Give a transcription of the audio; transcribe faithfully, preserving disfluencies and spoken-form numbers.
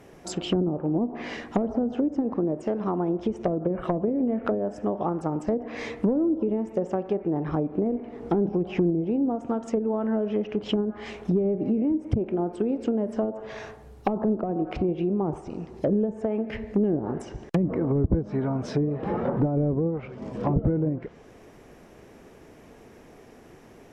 Սության առումով հարցազրույց ենք ունեցել համայնքից տարբեր խավեր ներկայացնող անձանց հետ, որոնք իրենց տեսակետն են հայտնել ընտրություններին մասնակցելու անհրաժեշտության եւ իրենց տեխնացուից ունեցած ակնկալիքների մասին։ Լսենք նրանց։ Մենք որպես իրանցի դարավոր ապրել ենք